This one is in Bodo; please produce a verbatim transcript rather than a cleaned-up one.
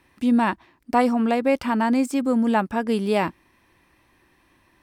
बिमा, दाय हमलायबाय थानानै जेबो मुलाम्फा गैलिया.